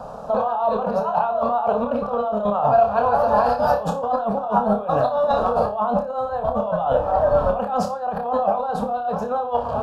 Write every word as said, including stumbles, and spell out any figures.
markii saddexaad ma arag markii tobnaad ma suuqana ku abuurna waxaan tidada ku baabaaday markaan soo yara kabano xogaa isku hagaagsanaa